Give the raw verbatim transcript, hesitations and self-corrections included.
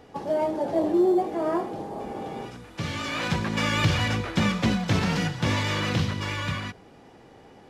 แรงขอเชิญที่นี่นะคะ